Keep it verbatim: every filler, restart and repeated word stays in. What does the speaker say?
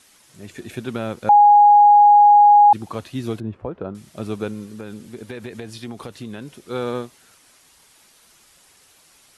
Ich, ich finde immer, äh, Demokratie sollte nicht foltern. Also wenn, wenn wer, wer, wer sich Demokratie nennt, äh,